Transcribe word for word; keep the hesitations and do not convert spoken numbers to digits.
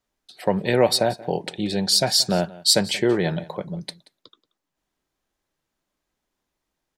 from Eros Airport using Cessna Centurion equipment.